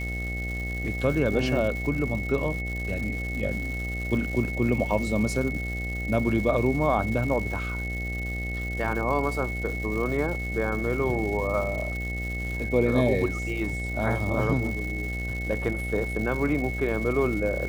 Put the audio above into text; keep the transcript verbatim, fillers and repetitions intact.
ايطاليا يا امم باشا كل منطقه، يعني يعني كل كل كل محافظه مثلا، نابولي بقى، روما، عندها نوع بتاعها. يعني اه مثلا في في بولونيا بيعملوا آه، راجو البوليناز. بولونيز، حاجه اسمها راجو اه بولونيز. لكن في في نابولي ممكن يعملوا ال-